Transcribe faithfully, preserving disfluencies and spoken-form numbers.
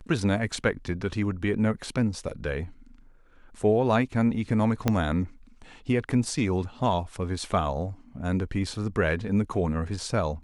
The prisoner expected that he would be at no expense that day, for, like an economical man, he had concealed half of his fowl and a piece of the bread in the corner of his cell.